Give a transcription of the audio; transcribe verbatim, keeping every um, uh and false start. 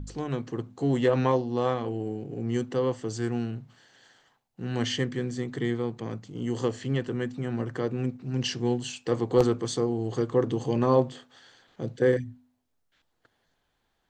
Barcelona, porque com o Yamal lá, o, o miúdo estava a fazer um, uma Champions incrível, pá. E o Rafinha também tinha marcado muito- muitos golos, estava quase a passar o recorde do Ronaldo, até.